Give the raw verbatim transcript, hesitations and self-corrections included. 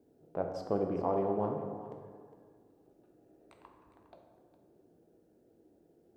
That's going to be audio one.